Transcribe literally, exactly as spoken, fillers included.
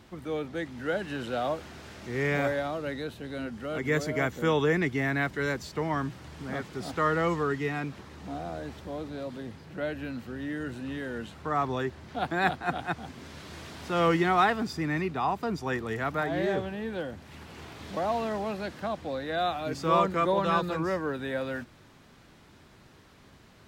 With those big dredges out, yeah, way out, I guess they're going to dredge. I guess it got filled in again after that storm. They have to start over again. Well, I suppose they'll be dredging for years and years. Probably. So, you know, I haven't seen any dolphins lately. How about I you? I haven't either. Well, there was a couple. Yeah, you saw going, a couple going dolphins? In the river the other